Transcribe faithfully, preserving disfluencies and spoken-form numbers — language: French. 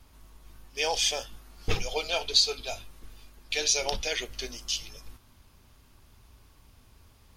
Mais enfin, leur honneur de soldat, quels avantages obtenait-il?